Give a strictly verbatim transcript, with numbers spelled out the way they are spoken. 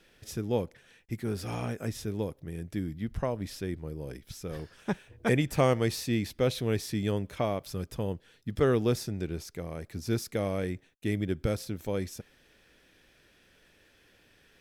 I said, look, he goes, oh, I, I said, look, man, dude, you probably saved my life. So anytime I see, especially when I see young cops, and I tell them, you better listen to this guy because this guy gave me the best advice.